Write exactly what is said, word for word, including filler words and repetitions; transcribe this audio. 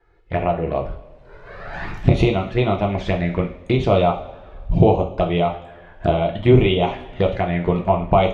ja Radulov. Niin siinä on, siinä on tämmöisiä niin kuin isoja, huohottavia ää, jyriä, jotka niin kuin on paikka